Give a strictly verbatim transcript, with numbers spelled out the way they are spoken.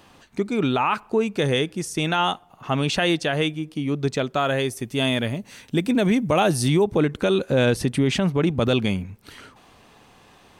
क्योंकि लाख कोई कहे कि सेना हमेशा ये चाहेगी कि युद्ध चलता रहे, स्थितियाँ ये रहें, लेकिन अभी बड़ा जियो पॉलिटिकल सिचुएशंस बड़ी बदल गई।